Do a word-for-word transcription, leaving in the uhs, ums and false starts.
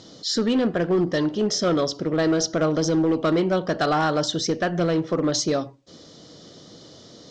Sovint em pregunten quins són els problemes per al desenvolupament del català a la societat de la informació.